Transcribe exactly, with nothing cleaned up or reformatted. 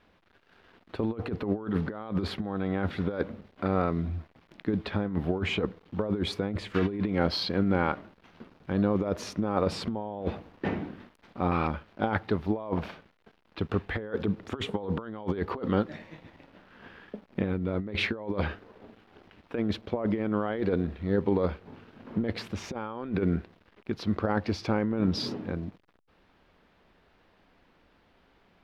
to look at the Word of God this morning after that um, good time of worship. Brothers, thanks for leading us in that. I know that's not a small uh, act of love to prepare, to, first of all, to bring all the equipment and uh, make sure all the things plug in right and you're able to mix the sound and get some practice time in and, and